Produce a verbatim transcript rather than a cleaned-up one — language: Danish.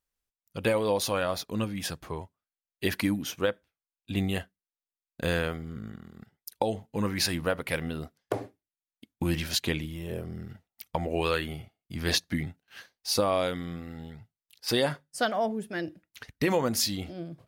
Og derudover så er jeg også underviser på F G U's rap-linje, øhm, og underviser i Rap Akademiet ude i de forskellige øhm, områder i, i Vestbyen. Så, øhm, så ja. Så en Aarhusmand. Det må man sige. Mm.